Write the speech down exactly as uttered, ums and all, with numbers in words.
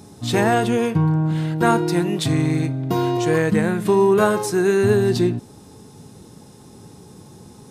结局那天起，却颠覆了自己。